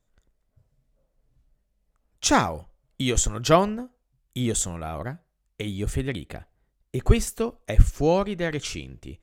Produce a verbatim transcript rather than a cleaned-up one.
Ciao, io sono John, io sono Laura e io Federica e questo è Fuori dai Recinti,